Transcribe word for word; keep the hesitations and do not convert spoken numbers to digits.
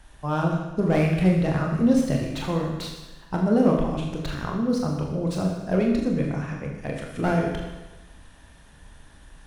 while the rain came down in a steady torrent, and the lower part of the town was under water owing to the river having overflowed.